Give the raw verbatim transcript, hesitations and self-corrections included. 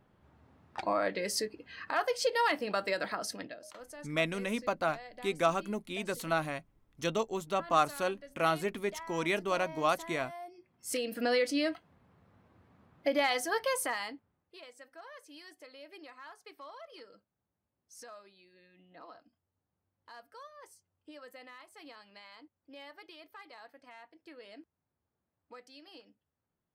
Or Daisuke. I don't think she'd know anything about the other house windows. So let's ask ਮੈਨੂੰ ਨਹੀਂ ਪਤਾ ਕਿ ਗਾਹਕ ਨੂੰ ਕੀ ਦੱਸਣਾ ਹੈ ਜਦੋਂ ਉਸ ਦਾ ਪਾਰਸਲ ਟ੍ਰਾਂਜ਼ਿਟ ਵਿੱਚ ਕੋਰੀਅਰ ਦੁਆਰਾ ਗੁਆਚ ਗਿਆ. Seem familiar to you? Daisuke-san. Yes, of course. He used to live in your house before you. So you know him. Of course. He was a nice young man. Never did find out what happened to him. What do you mean?